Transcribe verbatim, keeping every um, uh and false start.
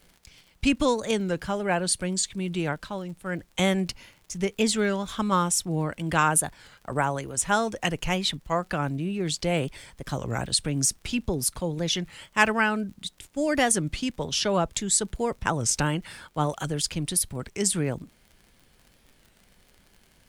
People in the Colorado Springs community are calling for an end to the Israel-Hamas war in Gaza. A rally was held at Acacia Park on New Year's Day. The Colorado Springs People's Coalition had around four dozen people show up to support Palestine, while others came to support Israel.